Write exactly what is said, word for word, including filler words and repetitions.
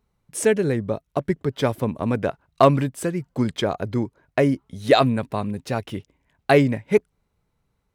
ꯑꯃꯔꯤꯠꯁꯔꯗ ꯂꯩꯕ ꯑꯄꯤꯛꯄ ꯆꯥꯐꯝ ꯑꯃꯗ ꯑꯃ꯭ꯔꯤꯠꯁꯔꯤ ꯀꯨꯜꯆꯥ ꯑꯗꯨ ꯑꯩ ꯌꯥꯝꯅ ꯄꯥꯝꯅ ꯆꯥꯈꯤ꯫ ꯑꯩꯅ ꯍꯦꯛ